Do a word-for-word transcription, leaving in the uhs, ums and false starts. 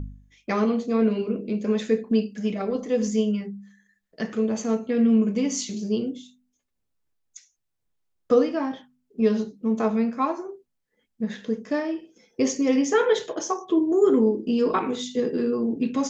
Ela não tinha o número, então, mas foi comigo pedir à outra vizinha a perguntar se ela tinha o número desses vizinhos para ligar. E eles não estavam em casa, eu expliquei. E a senhora disse, ah, mas salto o muro. E eu, ah, mas eu, eu, e posso